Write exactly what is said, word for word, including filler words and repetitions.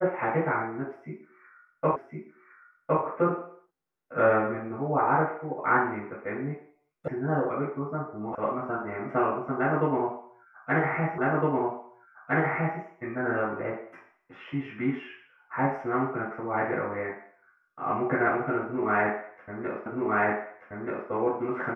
حاجات عن نفسي أكتر أكتر آه، من إن هو عارفه عني، أنت فاهمني؟ بس إن أنا لو قابلته مثلا في مرة سواء مثلا يعني مثلا لو مثلا لعبنا دومينو، أنا حاسس لعبنا دومينو أنا حاسس إن أنا لو لعبت الشيش بيش، حاسس إن أنا ممكن أكسبه عادي أوي يعني. آه، ممكن ممكن أزنقه عادي، فاهمني؟ أصل أزنقه عادي، فاهمني؟ أصل هو برضه نسخة